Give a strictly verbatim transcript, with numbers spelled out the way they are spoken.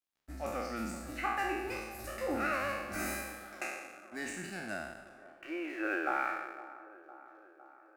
Ich hab damit nichts zu tun. Wer spricht denn da? Gisela.